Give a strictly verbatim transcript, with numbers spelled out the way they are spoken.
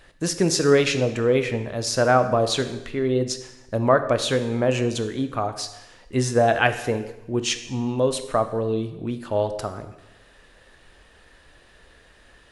This consideration of duration, as set out by certain periods and marked by certain measures or epochs, is that, I think, which most properly we call time.